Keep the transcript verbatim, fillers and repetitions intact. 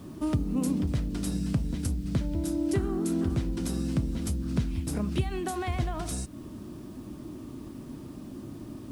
Rompiéndome los